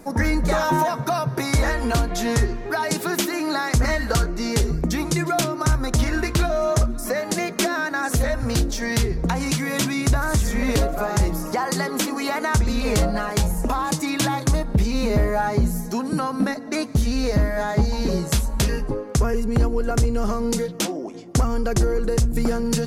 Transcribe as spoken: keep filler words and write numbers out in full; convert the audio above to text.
Green can fuck up the energy. Rifle sing like melody. Drink the rum and me kill the glow. Send it down a cemetery. I grade weed and straight vibes. Y'all them see we and a be nice. Party like me peer eyes. Do not make the key rise. Wise me and will me no hungry. Found a girl that fi hundred.